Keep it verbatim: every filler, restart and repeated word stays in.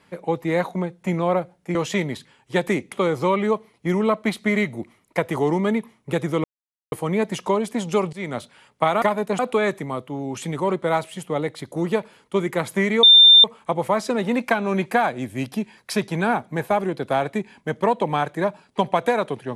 ότι έχουμε την ώρα της δικαιοσύνης. Γιατί στο εδόλιο η Ρούλα Πισπυρίγκου, κατηγορούμενη για τη δολοφονία της κόρης της Τζορτζίνας. Παρά κάθεται στο αίτημα του συνηγόρου υπεράσπισης του Αλέξη Κούγια, το δικαστήριο αποφάσισε να γίνει κανονικά η δίκη. Ξεκινά μεθαύριο Τετάρτη με πρώτο μάρτυρα τον πατέρα των τριών